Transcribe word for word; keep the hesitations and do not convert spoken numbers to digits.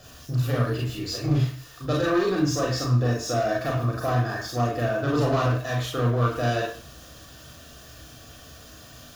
very confusing. But there were even like some bits uh, cut from the climax. Like uh, there was a lot of extra work that